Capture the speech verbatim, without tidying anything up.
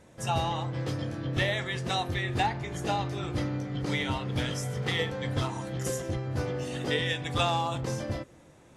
There is nothing that can stop them. We are the best in the clocks, in the clocks.